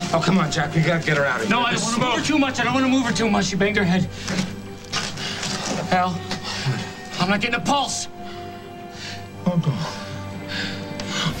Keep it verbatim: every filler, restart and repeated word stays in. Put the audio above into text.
Oh, come on, Jack. We gotta get her out of here. No, I don't want to move her too much. I don't want to move her too much. She banged her head. Al, I'm not getting a pulse. Oh, God.